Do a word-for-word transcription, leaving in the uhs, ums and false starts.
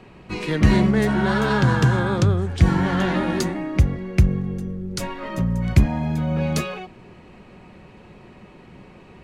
Can we make love tonight?